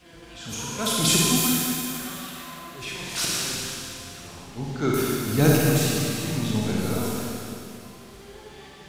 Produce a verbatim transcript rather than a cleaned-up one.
Ils sont sur place, mais surtout, les choses. Donc, euh, il y a des possibilités de mise en valeur.